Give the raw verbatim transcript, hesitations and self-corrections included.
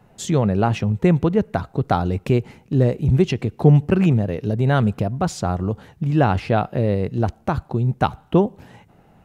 lascia un tempo di attacco tale che le, invece che comprimere la dinamica e abbassarlo, gli lascia eh, l'attacco intatto